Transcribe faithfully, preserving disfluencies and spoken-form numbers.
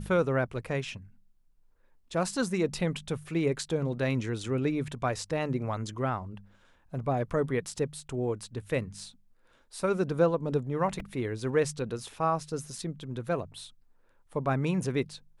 Further application. Just as the attempt to flee external danger is relieved by standing one's ground and by appropriate steps towards defense, so the development of neurotic fear is arrested as fast as the symptom develops, for by means of it,